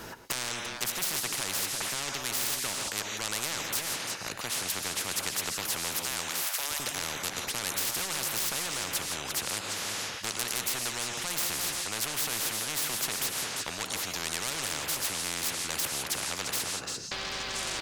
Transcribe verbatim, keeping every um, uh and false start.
Um, if this is the case, how do we stop it running out? Uh, questions we're going to try to get to the bottom of now. Find out that the planet still has the same amount of water, but that it's in the wrong places. And there's also some useful tips on what you can do in your own house to use less water. Have a listen.